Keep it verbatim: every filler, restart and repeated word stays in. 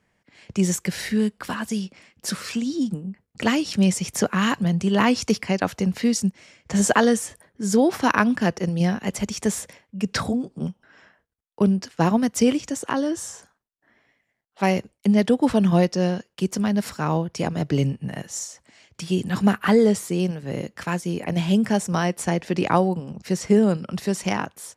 Dieses Gefühl quasi zu fliegen, gleichmäßig zu atmen, die Leichtigkeit auf den Füßen, das ist alles so verankert in mir, als hätte ich das getrunken. Und warum erzähle ich das alles? Weil in der Doku von heute geht es um eine Frau, die am Erblinden ist, die nochmal alles sehen will, quasi eine Henkersmahlzeit für die Augen, fürs Hirn und fürs Herz.